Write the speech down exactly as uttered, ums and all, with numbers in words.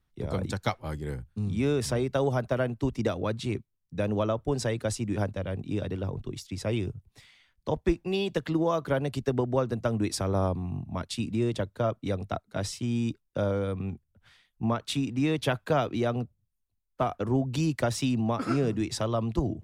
Ya, bukan cakap lah kira. Hmm. Ya, saya tahu hantaran tu tidak wajib. Dan walaupun saya kasih duit hantaran, ia adalah untuk isteri saya. Topik ni terkeluar kerana kita berbual tentang duit salam. Makcik dia cakap yang tak kasih... Um, makcik dia cakap yang tak rugi kasih maknya duit salam tu.